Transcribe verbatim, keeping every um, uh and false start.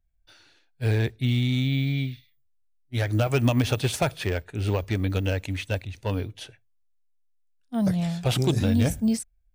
I jak nawet mamy satysfakcję, jak złapiemy go na jakimś, na jakiejś pomyłce. O nie. Tak, paskudne, nie? nie?